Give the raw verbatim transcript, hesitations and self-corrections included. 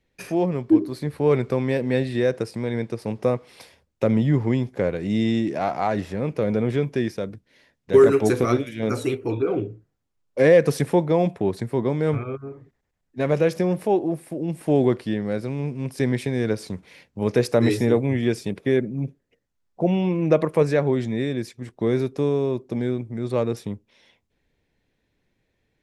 forno, pô, tô sem forno, então minha, minha dieta, assim, minha alimentação tá, tá meio ruim, cara. E a, a janta, eu ainda não jantei, sabe? Daqui a Forno que você pouco fala talvez eu que tá jante. sem fogão? É, tô sem fogão, pô, sem fogão mesmo. Ah, Na verdade tem um, fo- um fo- um fogo aqui, mas eu não, não sei mexer nele, assim. Vou testar sei, mexer nele sei. algum dia, assim, porque hum, como não dá pra fazer arroz nele, esse tipo de coisa, eu tô, tô meio, meio zoado, assim.